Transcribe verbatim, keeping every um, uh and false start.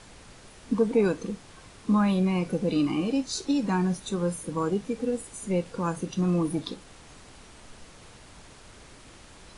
Dobro jutro. Moje ime je Katarina Erić i danas ću vas voditi kroz svet klasične muzike.